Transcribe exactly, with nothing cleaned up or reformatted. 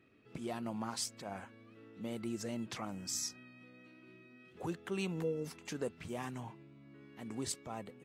Piano master made his entrance, quickly moved to the piano and whispered